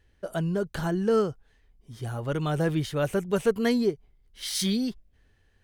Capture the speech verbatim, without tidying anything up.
अन्न खाल्लं यावर माझा विश्वासच बसत नाहीये. शी!